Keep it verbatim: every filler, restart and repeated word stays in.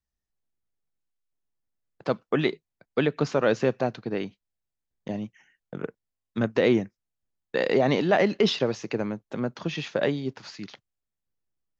طب قول لي قول لي القصة الرئيسية بتاعته كده ايه يعني، ب- مبدئيا يعني، لا القشرة بس كده، ما ت- ما تخشش في اي تفصيل.